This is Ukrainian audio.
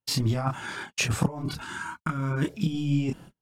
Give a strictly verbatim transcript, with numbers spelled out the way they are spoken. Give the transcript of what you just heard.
сім'я чи фронт. І